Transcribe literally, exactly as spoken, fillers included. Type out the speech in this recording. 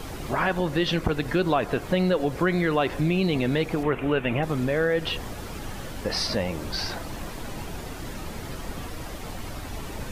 Rival vision for the good life, the thing that will bring your life meaning and make it worth living. Have a marriage that sings.